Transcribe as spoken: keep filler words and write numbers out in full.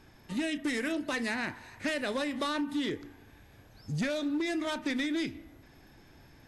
dây bị rương bà nhà hay là vây ban chi dương miên ra tình ý đi